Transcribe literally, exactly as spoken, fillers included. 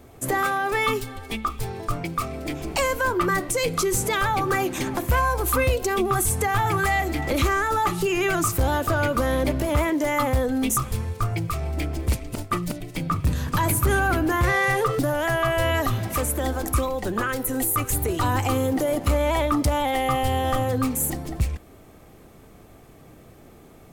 Story. Even my teachers told me I felt when freedom was stolen, and how our heroes fought for independence. I still remember first of October nineteen sixty, our independence.